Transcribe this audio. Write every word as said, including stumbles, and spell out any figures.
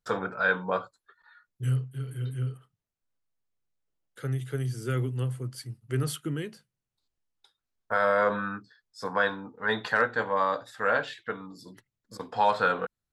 mit einem macht. Ja, ja, ja, ja. Kann ich, kann ich sehr gut nachvollziehen. Wen hast du gemäht? Ähm, so mein, mein Charakter war Thrash. Ich bin so Supporter